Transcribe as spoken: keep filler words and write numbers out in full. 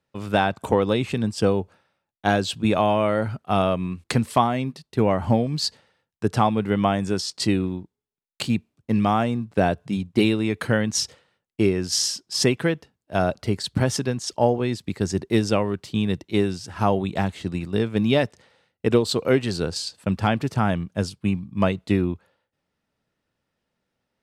of that correlation. And so as we are um, confined to our homes, the Talmud reminds us to keep in mind that the daily occurrence is sacred, uh, takes precedence always because it is our routine, it is how we actually live. And yet it also urges us from time to time, as we might do,